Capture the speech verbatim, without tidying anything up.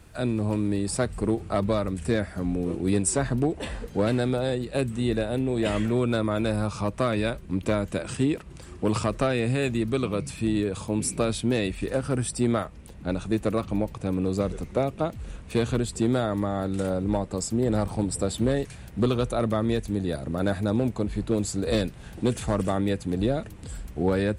أنهم يسكروا أبار متاعهم وينسحبوا، وأنا ما يؤدي إلى أنه يعملون معناها خطايا متاع تأخير. والخطايا هذه بلغت في خمسة عشر ماي في آخر اجتماع، أنا خذيت الرقم وقتها من وزارة الطاقة، في آخر اجتماع مع المعتصمين نهار خمسة عشر ماي بلغت أربعمائة مليار. معناها احنا ممكن في تونس الآن ندفع أربعمائة مليار ويت